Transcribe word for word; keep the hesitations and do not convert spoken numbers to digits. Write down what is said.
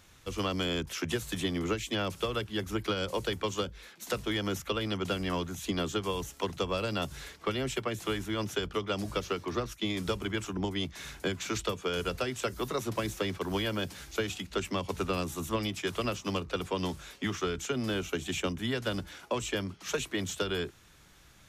że mamy trzydziesty dzień września, wtorek i jak zwykle o tej porze startujemy z kolejnym wydaniem audycji na żywo Sportowa Arena. Kłaniają się Państwo realizujący program Łukasz Kurzawski. Dobry wieczór, mówi Krzysztof Ratajczak. Od razu Państwa informujemy, że jeśli ktoś ma ochotę do nas zadzwonić, to nasz numer telefonu już czynny sześćdziesiąt jeden osiem sześć pięć cztery